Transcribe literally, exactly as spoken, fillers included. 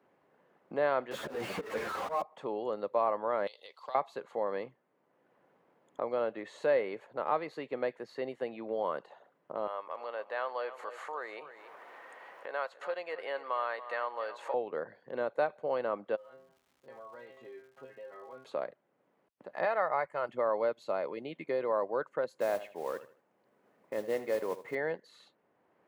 Now I'm just going to hit the crop tool in the bottom right. It crops it for me. I'm going to do save. Now obviously you can make this anything you want. Um, I'm going to download for free. And now it's putting it in my downloads folder. And at that point I'm done and we're ready to put it in our website. To add our icon to our website, we need to go to our WordPress dashboard and then go to Appearance,